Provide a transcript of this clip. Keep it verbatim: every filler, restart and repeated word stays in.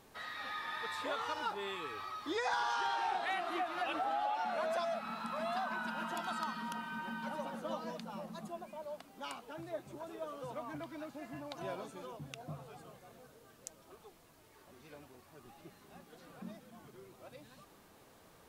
치아 카르지. 이야! 야, 단내 주원이야. 이렇게 이렇게 너 손수 나와. 야, 너 손수. 이런 거 팔고.